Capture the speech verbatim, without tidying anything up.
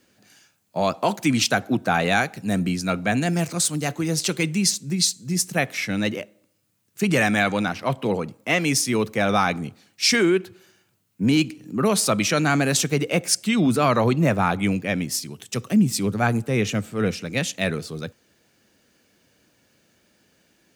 Az aktivisták utálják, nem bíznak benne, mert azt mondják, hogy ez csak egy dis, dis, distraction, egy figyelemelvonás attól, hogy emissziót kell vágni. Sőt, még rosszabb is annál, mert ez csak egy excuse arra, hogy ne vágjunk emissziót. Csak emissziót vágni teljesen fölösleges, erről szól.